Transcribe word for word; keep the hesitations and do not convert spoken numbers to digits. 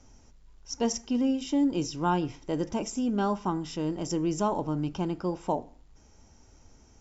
speculation is rife that the taxi malfunctioned as A result of A mechanical fault